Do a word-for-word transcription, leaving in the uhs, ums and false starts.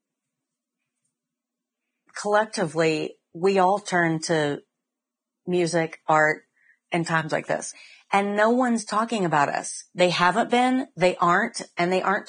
collectively, we all turn to music, art, in times like this. And no one's talking about us. They haven't been, they aren't, and they aren't